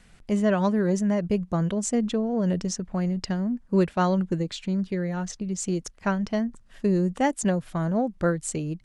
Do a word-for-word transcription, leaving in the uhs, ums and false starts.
Is that all there is in that big bundle? Said Joel in a disappointed tone, who had followed with extreme curiosity to see its contents. Food, that's no fun, old birdseed.